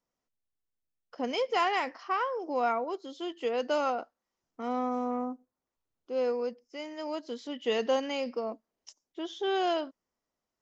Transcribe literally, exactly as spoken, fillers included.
肯定咱俩看过啊，我只是觉得，嗯，对我真的我只是觉得那个就是